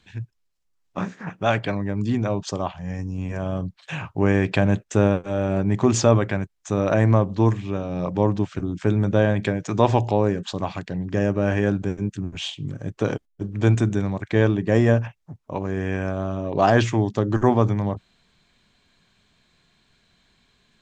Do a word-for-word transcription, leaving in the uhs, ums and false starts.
لا كانوا جامدين قوي بصراحة يعني آه، وكانت آه، نيكول سابا كانت آه، قايمة بدور آه، برضو في الفيلم ده، يعني كانت إضافة قوية بصراحة. كانت جاية بقى هي البنت، مش الت- البنت الدنماركية اللي جاية، و- آه، وعاشوا تجربة دنماركية.